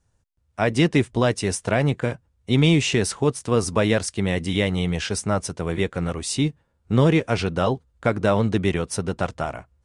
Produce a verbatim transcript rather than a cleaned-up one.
Одетый в платье странника, имеющее сходство с боярскими одеяниями шестнадцатого века на Руси, Нори ожидал, когда он доберется до Тартара.